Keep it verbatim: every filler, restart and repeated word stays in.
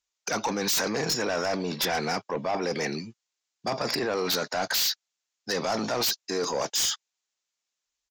A començaments de l'edat mitjana, probablement, va patir els atacs de vàndals i de gots.